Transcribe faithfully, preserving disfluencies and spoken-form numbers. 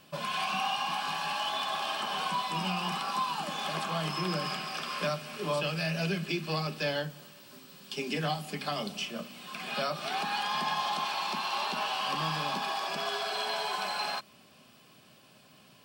You know, that's why I do it. Yep. Well, so that other people out there can get off the couch. Yep. Yep. I remember that.